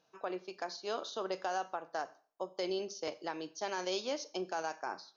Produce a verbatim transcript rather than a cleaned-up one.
qualificació sobre cada apartat, obtenint-se la mitjana d'elles en cada cas.